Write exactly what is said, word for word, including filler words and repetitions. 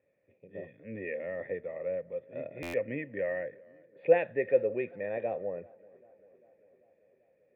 You know. Yeah, yeah, I hate all that, but uh, he, I mean, he'd be all right. Slap dick of the week, man. I got one.